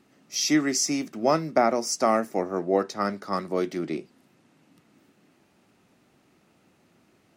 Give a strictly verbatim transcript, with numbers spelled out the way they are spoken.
She received one battle star for her wartime convoy duty.